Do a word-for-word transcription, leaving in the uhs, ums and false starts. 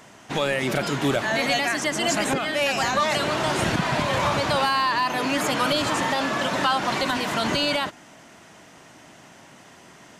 tipo de infraestructura. Desde la Asociación Empresarial de Tacuarembó Preguntas, en algún momento va a reunirse con ellos, están preocupados por temas de frontera.